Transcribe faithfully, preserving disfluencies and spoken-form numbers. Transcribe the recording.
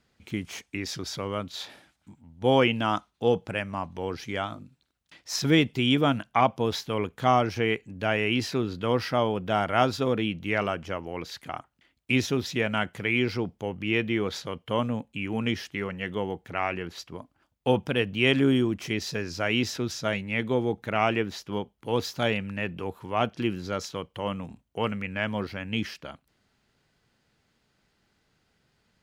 kić Isusovac, bojna oprema Božja. Sveti Ivan apostol kaže da je Isus došao da razori djela đavolska. Isus je na križu pobjedio Sotonu i uništio njegovo kraljevstvo. Opredjeljujući se za Isusa i njegovo kraljevstvo, postajem nedohvatljiv za Sotonu. On mi ne može ništa.